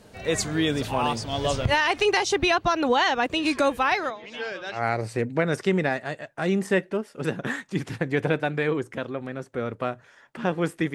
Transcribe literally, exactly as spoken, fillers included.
It's really funny. Awesome. I love that. I think that should be up on the web. I think it'd go viral. Ah, sí. Bueno, es que mira, hay, hay insectos, o sea, yo, yo tratando de buscar lo menos peor para pa justificar.